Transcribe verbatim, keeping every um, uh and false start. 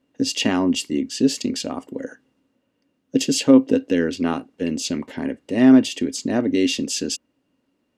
has challenged the existing software. Let's just hope that there has not been some kind of damage to its navigation system.